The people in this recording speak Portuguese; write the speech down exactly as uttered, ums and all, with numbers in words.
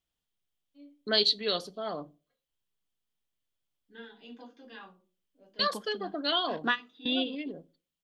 Na H B O, você fala? Não, em Portugal. Eu tô em Nossa, tá em Portugal. Portugal? Mas aqui, Maravilha.